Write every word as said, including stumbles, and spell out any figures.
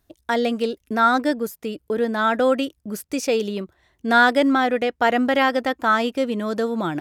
അല്ലെങ്കിൽ നാഗ ഗുസ്തി ഒരു നാടോടി ഗുസ്തിശൈലിയും നാഗന്മാരുടെ പരമ്പരാഗത കായിക വിനോദവുമാണ്.